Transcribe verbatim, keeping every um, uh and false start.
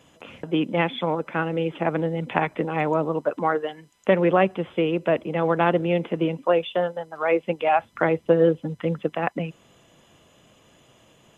The national economy is having an impact in Iowa a little bit more than, than we like to see. But, you know, we're not immune to the inflation and the rising gas prices and things of that nature.